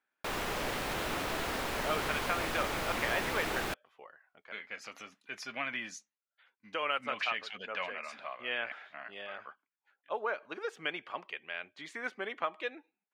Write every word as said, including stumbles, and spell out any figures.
Oh, is that Italian donut? Okay, I knew I'd heard that before. Okay, okay, so it's a, it's one of these donuts milkshakes with a donut on top. Yeah, of it. Right, yeah. Whatever. Oh, wait, look at this mini pumpkin, man. Do you see this mini pumpkin?